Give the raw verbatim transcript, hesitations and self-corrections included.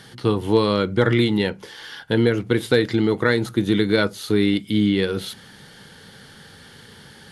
в Берлине между представителями украинской делегации и